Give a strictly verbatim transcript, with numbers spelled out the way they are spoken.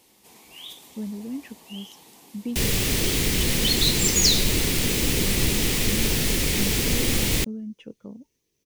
When the ventricles begin ventricle